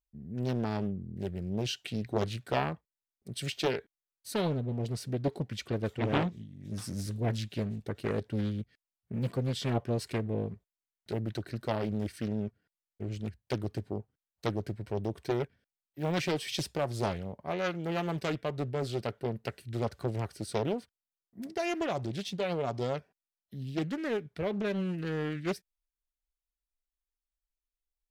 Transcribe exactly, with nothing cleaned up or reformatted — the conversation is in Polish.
nie ma, nie wiem, myszki, gładzika. Oczywiście są, no bo można sobie dokupić klawiaturę mhm. z, z gładzikiem, takie etui, niekoniecznie aplowskie, bo robi to kilka innych firm, różnych tego typu, tego typu produkty. I one się oczywiście sprawdzają, ale no ja mam te iPady bez, że tak powiem, takich dodatkowych akcesoriów. Dajemy radę, dzieci dają radę. Jedyny problem jest